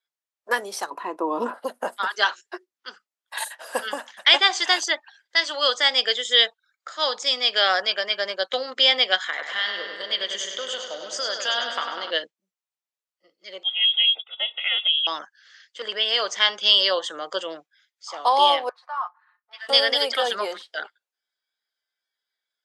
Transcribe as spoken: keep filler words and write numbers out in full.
那你想太多了啊，这样。嗯嗯，哎，但是但是但是我有在那个就是靠近那个那个那个那个东边那个海滩有一个那个就是都是红色砖房那个那个忘了，就里边也有餐厅，也有什么各种小店。哦，我知道，那个那个叫什么？